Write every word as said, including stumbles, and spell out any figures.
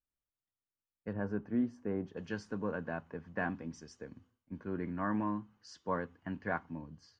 It has a three-stage adjustable adaptive damping system, including normal, sport and track modes.